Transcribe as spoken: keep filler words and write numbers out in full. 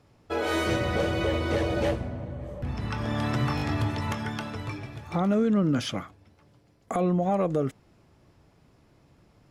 عناوين النشرة: المعارضة